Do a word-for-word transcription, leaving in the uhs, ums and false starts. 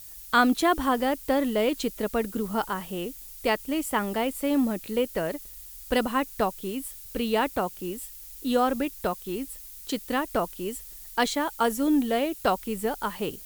आमच्या भागात तर लय चित्रपटगृह आहे त्यातले सांगायचे म्हटले तर प्रभात टॉकीज, प्रिया टॉकीज, ईऑरबिट टॉकीज, चित्रा टॉकीज अशा अजून लय टॉकीजं आहे